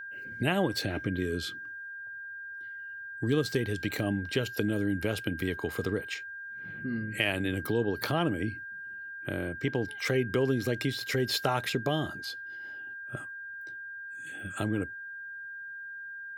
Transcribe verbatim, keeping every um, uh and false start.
Now what's happened is real estate has become just another investment vehicle for the rich. Hmm. And in a global economy, uh, people trade buildings like they used to trade stocks or bonds. Uh, I'm going to